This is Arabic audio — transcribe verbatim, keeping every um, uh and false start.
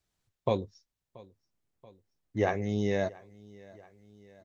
خالص. يعني